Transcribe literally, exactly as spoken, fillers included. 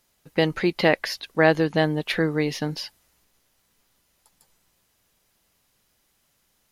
have been pretext rather than the true reasons.